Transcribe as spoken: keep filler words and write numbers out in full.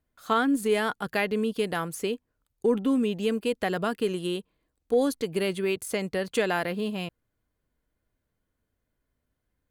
Khan Zia academy کے نام سے اردو میڈیم کے طلباء کے لیے پوسٹ گریجویٹ سینٹر چلا رہے ہیں۔